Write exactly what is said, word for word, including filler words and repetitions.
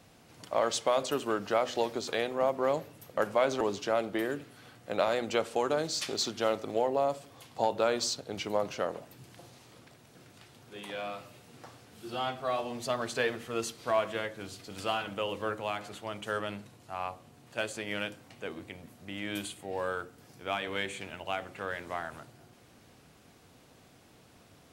Our sponsors were Josh Locus and Rob Rowe. Our advisor was John Beard. And I am Jeff Fordyce. This is Jonathan Warloff, Paul Dice, and Shimang Sharma. The uh, design problem summary statement for this project is to design and build a vertical axis wind turbine uh, testing unit that we can be used for evaluation in a laboratory environment.